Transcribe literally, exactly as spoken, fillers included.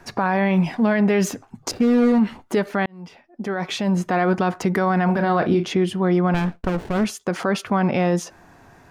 inspiring. Lauren, there's two different directions that I would love to go, and I'm going to let you choose where you want to go first. The first one is